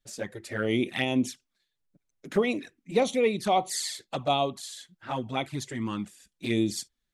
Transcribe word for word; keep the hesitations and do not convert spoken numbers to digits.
Secretary. And Karine, yesterday you talked about how Black History Month is